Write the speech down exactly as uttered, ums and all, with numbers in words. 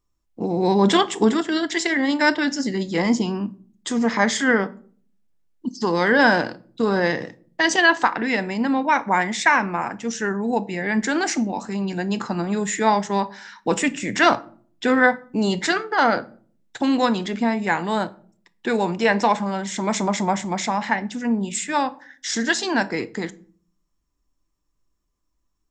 我我我就我就觉得这些人应该对自己的言行就是还是负责任，对。但现在法律也没那么完完善嘛，就是如果别人真的是抹黑你了，你可能又需要说我去举证，就是你真的通过你这篇言论对我们店造成了什么什么什么什么伤害，就是你需要实质性的给给